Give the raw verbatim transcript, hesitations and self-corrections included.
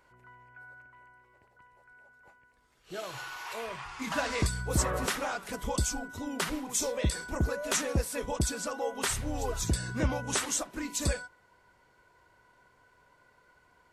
Yo, uh. I dalje osjetim smrad kad hoću u klub uć. Ove proklete žene se hoće za lovu svuć. Ne mogu slušat priče